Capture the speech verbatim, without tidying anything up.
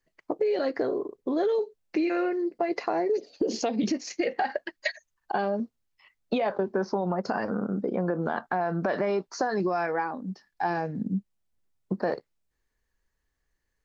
probably like a little beyond my time. Sorry to say that. Um, yeah, but before my time, I'm a bit younger than that. Um, but they certainly were around. Um, but